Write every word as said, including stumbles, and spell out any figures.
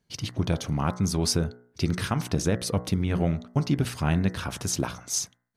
richtig guter Tomatensauce, den Krampf der Selbstoptimierung und die befreiende Kraft des Lachens.